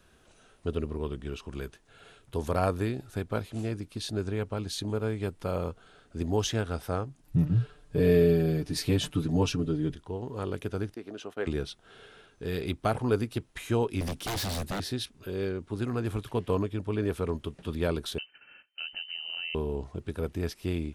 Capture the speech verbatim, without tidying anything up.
με τον Υπουργό τον κύριο Σκουρλέτη. Το βράδυ θα υπάρχει μια ειδική συνεδρία πάλι σήμερα για τα δημόσια αγαθά, mm-hmm. ε, τη σχέση του δημόσιου με το ιδιωτικό, αλλά και τα δίκτυα κοινής ωφέλειας. Ε, υπάρχουν δηλαδή και πιο ειδικές συζητήσεις ε, που δίνουν ένα διαφορετικό τόνο και είναι πολύ ενδιαφέρον. Το, το διάλεξε το Επικρατείας και η